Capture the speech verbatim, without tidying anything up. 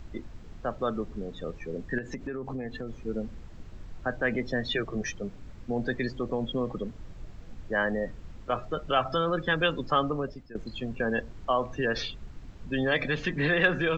kitaplar da okumaya çalışıyorum. Klasikleri okumaya çalışıyorum. Hatta geçen şey okumuştum. Monte Cristo Kontu'nu okudum. Yani raftan, raftan alırken biraz utandım açıkçası. Çünkü hani altı yaş dünya klasikleri yazıyor.